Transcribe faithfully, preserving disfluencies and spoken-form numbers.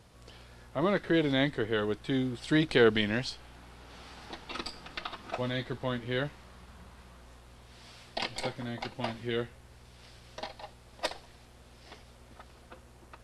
I'm going to create an anchor here with two, three carabiners. One anchor point here, second anchor point here,